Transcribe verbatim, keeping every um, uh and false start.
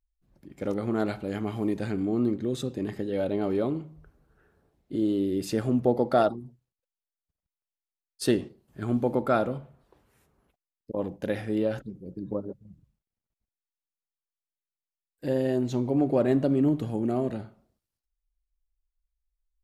Y creo que es una de las playas más bonitas del mundo, incluso tienes que llegar en avión. Y si es un poco caro, sí, es un poco caro por tres días. Tipo, tipo, eh, son como cuarenta minutos o una hora.